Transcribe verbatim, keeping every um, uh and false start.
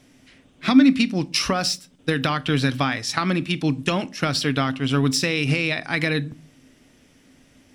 How many people trust their doctor's advice? How many people don't trust their doctors or would say, hey, I, I got to